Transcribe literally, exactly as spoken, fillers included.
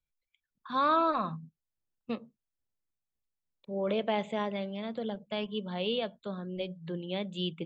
हाँ। हम्म, थोड़े पैसे आ जाएंगे ना तो लगता है कि भाई अब तो हमने दुनिया जीत